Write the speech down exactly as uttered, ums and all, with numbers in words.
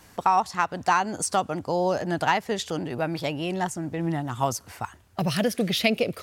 gebraucht, habe dann Stop and Go eine Dreiviertelstunde über mich ergehen lassen und bin wieder nach Hause gefahren. Aber hattest du Geschenke im